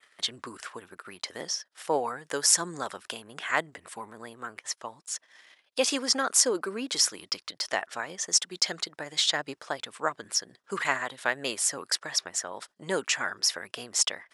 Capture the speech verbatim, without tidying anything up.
Imagine Booth would have agreed to this, for, though some love of gaming had been formerly among his faults, yet he was not so egregiously addicted to that vice as to be tempted by the shabby plight of Robinson, who had, if I may so express myself, no charms for a gamester.